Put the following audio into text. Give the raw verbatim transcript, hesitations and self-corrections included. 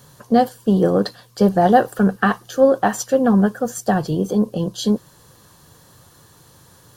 The field developed from actual astronomical studies in ancient